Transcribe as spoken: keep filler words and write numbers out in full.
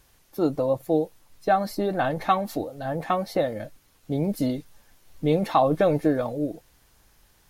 字德夫，江西南昌府南昌县人，民籍，明朝政治人物。